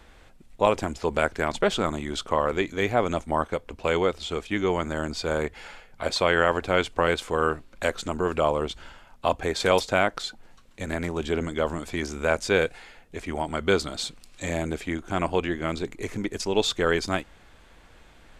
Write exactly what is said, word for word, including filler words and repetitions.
a lot of times they'll back down, especially on a used car. They they have enough markup to play with. So if you go in there and say, I saw your advertised price for X number of dollars, I'll pay sales tax and any legitimate government fees, that's it, if you want my business. And if you kind of hold your guns, it, it can be, it's a little scary. It's not